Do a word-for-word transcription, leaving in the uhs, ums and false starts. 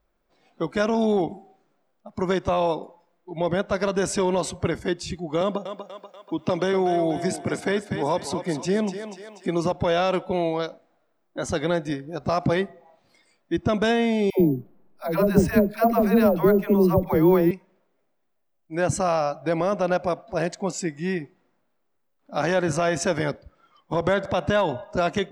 Eu quero aproveitar o momento para agradecer ao nosso prefeito Chico Gamba, o, também o vice-prefeito, o Robson Quintino, que nos apoiaram com essa grande etapa aí. E também agradecer a cada vereador que nos apoiou aí nessa demanda, né, para a gente conseguir a realizar esse evento. Roberto Patel, está aqui